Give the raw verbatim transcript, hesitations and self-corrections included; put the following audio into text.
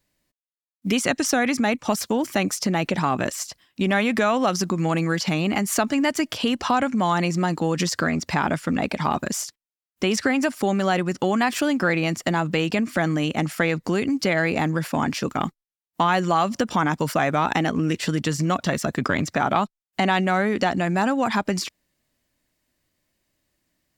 This episode is made possible thanks to Naked Harvest. You know your girl loves a good morning routine, and something that's a key part of mine is my gorgeous greens powder from Naked Harvest. These greens are formulated with all natural ingredients and are vegan-friendly and free of gluten, dairy, and refined sugar. I love the pineapple flavour, and it literally does not taste like a greens powder. And I know that no matter what happens